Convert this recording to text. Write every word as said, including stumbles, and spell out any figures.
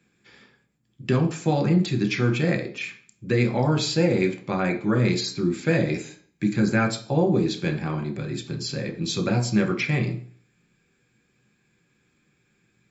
don't fall into the church age. They are saved by grace through faith because that's always been how anybody's been saved. And so that's never changed.